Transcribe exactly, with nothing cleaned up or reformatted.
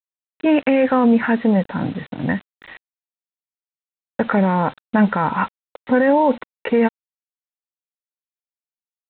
に映画を見始めたんですよね。だからなんかそれを契約